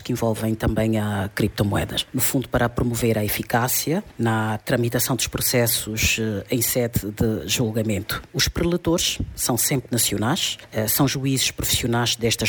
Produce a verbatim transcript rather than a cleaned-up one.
que envolvem também a criptomoedas. No fundo, para promover a eficácia na tramitação dos processos em sede de julgamento. Os preletores são sempre nacionais, são juízes profissionais destas